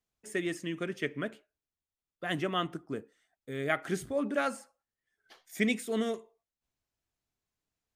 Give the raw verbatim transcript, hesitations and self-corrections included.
seviyesini yukarı çekmek bence mantıklı. Ee, ya Chris Paul biraz Phoenix onu